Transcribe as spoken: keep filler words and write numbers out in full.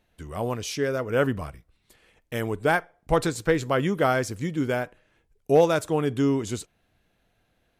do. I want to share that with everybody. And with that participation by you guys, if you do that, all that's going to do is just